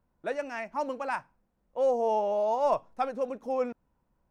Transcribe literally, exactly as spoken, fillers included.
แล้วยังไงห้องมึงปะล่ะโอ้โหถ้าเป็นทวงบุญคุณ